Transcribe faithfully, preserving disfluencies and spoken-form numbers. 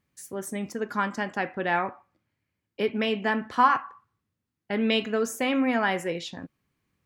listening to the content I put out, it made them pop and make those same realizations.